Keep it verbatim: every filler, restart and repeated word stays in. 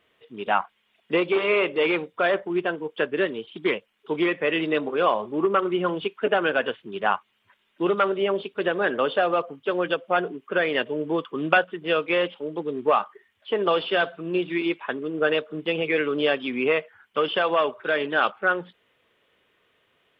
했습니다. 네 개의, 네 개 국가의 구위 당국자들은 십 일 독일 베를린에 모여 노르망디 형식 회담을 가졌습니다. 노르망디 형식 회담은 러시아와 국경을 접한 우크라이나 동부 돈바스 지역의 정부군과 친러시아 분리주의 반군 간의 분쟁 해결을 논의하기 위해 러시아와 우크라이나, 프랑스,